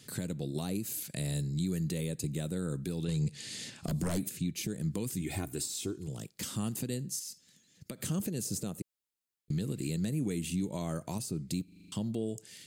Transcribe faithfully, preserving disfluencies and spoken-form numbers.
incredible life, and you and Dea together are building a bright future, and both of you have this certain like confidence, but confidence is not the humility. In many ways, you are also deep, humble.